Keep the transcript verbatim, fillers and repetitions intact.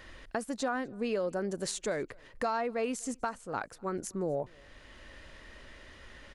As the giant reeled under the stroke, Guy raised his battle-axe once more.